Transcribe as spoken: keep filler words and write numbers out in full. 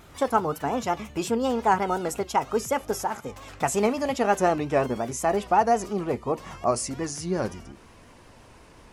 چه تا مطمئن شن پیشونی این قهرمان مثل چکش سفت و سخته. کسی نمیدونه چقدر تمرین کرده ولی سرش بعد از این رکورد آسیب زیادی دید.